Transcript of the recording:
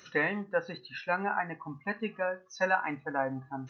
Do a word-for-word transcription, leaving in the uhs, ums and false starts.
stellen, dass sich die Schlange eine komplette Zelle einverleiben kann.